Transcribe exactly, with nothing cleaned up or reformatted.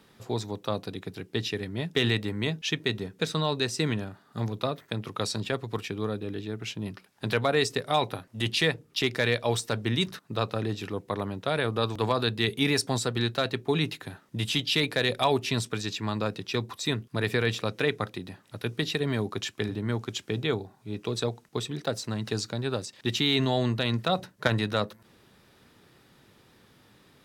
A fost votată de către P C R M, P L D M și P D. Personal, de asemenea, am votat pentru ca să înceapă procedura de alegere președintele. Întrebarea este alta. De ce cei care au stabilit data alegerilor parlamentare au dat dovadă de irresponsabilitate politică? De ce cei care au cincisprezece mandate, cel puțin, mă refer aici la trei partide, atât P C R M-ul, cât și P L D M-ul, cât și P D-ul, ei toți au posibilitatea să înainteze candidați. De ce ei nu au înaintat candidat